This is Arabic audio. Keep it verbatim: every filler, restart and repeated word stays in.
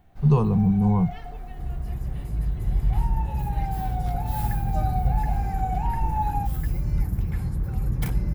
برضه ولا ممنوع؟